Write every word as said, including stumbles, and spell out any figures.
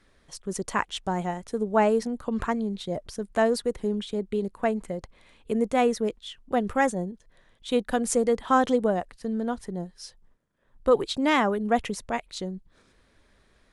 was attached by her to the ways and companionships of those with whom she had been acquainted in the days which, when present, she had considered hardly worked and monotonous, but which now, in retrospection,